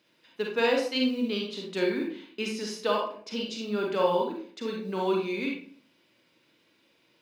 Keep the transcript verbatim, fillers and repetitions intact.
The first thing you need to do is to stop teaching your dog to ignore you.